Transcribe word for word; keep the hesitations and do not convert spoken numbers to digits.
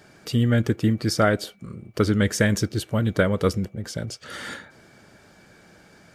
team and the team decides, does it make sense at this point in time or doesn't it make sense?